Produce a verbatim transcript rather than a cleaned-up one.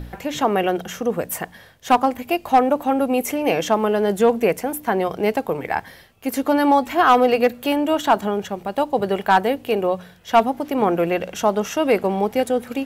সম্মেলন শুরু হয়েছে। সকাল থেকে খণ্ড খণ্ড মিছিল নিয়ে সম্মেলনে যোগ দিয়েছেন স্থানীয় নেতাকর্মীরা। কিছুক্ষণের মধ্যে আওয়ামী লীগের কেন্দ্রীয় সাধারণ সম্পাদক ওবেদুল কাদের, কেন্দ্র সভাপতি মণ্ডলীর সদস্য বেগম মতিয়া চৌধুরী,